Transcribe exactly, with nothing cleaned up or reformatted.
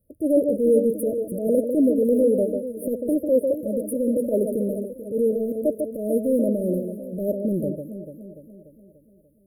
കൾ ഉപയോഗിച്ച് വലയ്ക്ക് മുകളിലൂടെ ഷട്ടിൽ കോക്ക് അടിച്ചുകൊണ്ട് കളിക്കുന്ന ഒരു റാക്കറ്റ് കായിക ഇനമാണ് ബാഡ്മിന്റൺ.